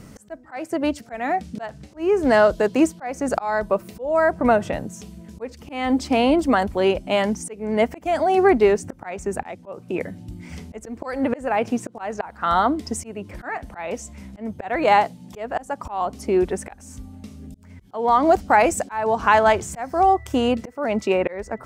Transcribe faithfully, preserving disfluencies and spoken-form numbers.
It's the price of each printer, but please note that these prices are before promotions, which can change monthly and significantly reduce the prices I quote here. It's important to visit I T supplies dot com to see the current price, and better yet, give us a call to discuss. Along with price, I will highlight several key differentiators across